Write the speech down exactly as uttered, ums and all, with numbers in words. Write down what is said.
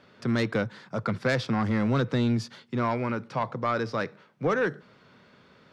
to make a, a confession on here. And one of the things, you know, I want to talk about is like, what are